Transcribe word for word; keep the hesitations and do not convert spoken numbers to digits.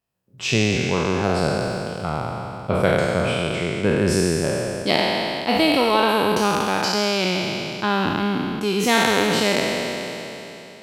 change uh, affect this? Yeah, I think a lot of what we talk about today, um, the example we shared